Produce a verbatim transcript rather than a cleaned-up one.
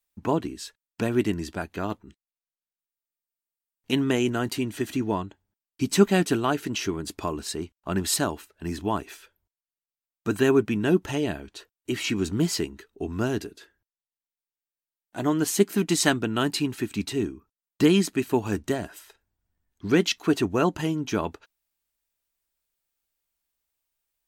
bodies buried in his back garden. In May nineteen fifty-one, he took out a life insurance policy on himself and his wife, but there would be no payout if she was missing or murdered. And on the sixth of December nineteen fifty-two, days before her death, Reg quit a well-paying job